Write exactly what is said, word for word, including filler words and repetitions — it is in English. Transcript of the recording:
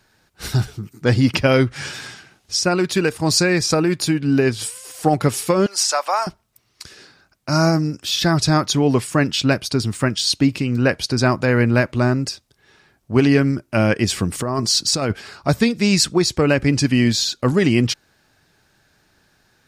There you go. Salut tous les Français. Salut tous les francophones. Ça va? Um, shout out to all the French Lepsters and French-speaking Lepsters out there in Lapland. William uh, is from France. So I think these WISPOLEP interviews are really interesting.